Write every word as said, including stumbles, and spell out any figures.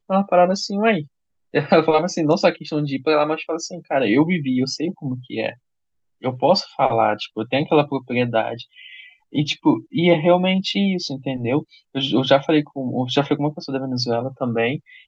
Uma parada assim, uai. Eu falava assim, não só a questão de ir pra lá, mas fala assim, cara, eu vivi, eu sei como que é. Eu posso falar, tipo, eu tenho aquela propriedade. E, tipo, e é realmente isso, entendeu? Eu, eu já falei com, eu já falei com uma pessoa da Venezuela também,